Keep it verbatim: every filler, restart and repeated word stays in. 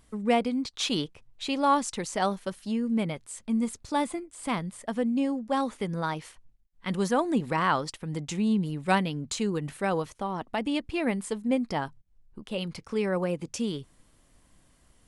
reddened cheek, she lost herself a few minutes in this pleasant sense of a new wealth in life, and was only roused from the dreamy running to and fro of thought by the appearance of Minta, who came to clear away the tea.